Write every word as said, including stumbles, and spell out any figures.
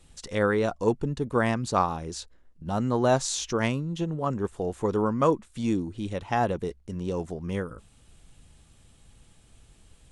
area opened to Graham's eyes, none the less strange and wonderful for the remote view he had had of it in the oval mirror.